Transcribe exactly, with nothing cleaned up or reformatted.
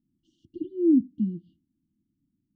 skrítir